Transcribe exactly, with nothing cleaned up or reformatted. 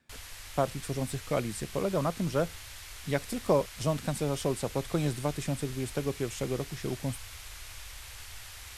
partii tworzących koalicję polegał na tym, że jak tylko rząd kanclerza Scholza pod koniec dwa tysiące dwudziestego pierwszego roku się ukonstytuował,